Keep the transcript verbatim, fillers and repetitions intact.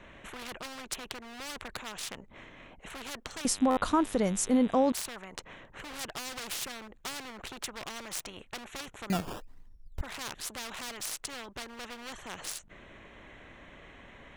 if we had only taken more precaution, if we had placed more confidence in an old servant who had always shown unimpeachable honesty and faithfulness, perhaps thou hadst still been living with us.